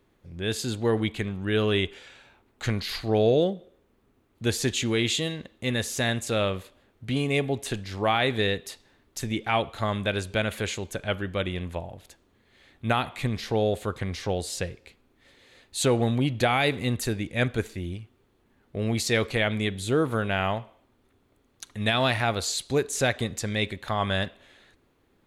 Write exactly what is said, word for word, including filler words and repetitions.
This is where we can really control the situation in a sense of being able to drive it to the outcome that is beneficial to everybody involved, not control for control's sake. So when we dive into the empathy, when we say, okay, I'm the observer now, and now I have a split second to make a comment